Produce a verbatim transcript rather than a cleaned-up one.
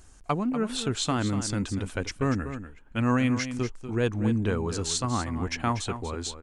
I wonder if Sir Simon sent him to fetch Bernard, and arranged the Red Window as a sign which house it was,